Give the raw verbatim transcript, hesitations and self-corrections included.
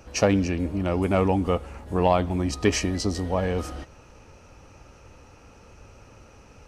changing. You know, we're no longer relying on these dishes as a way of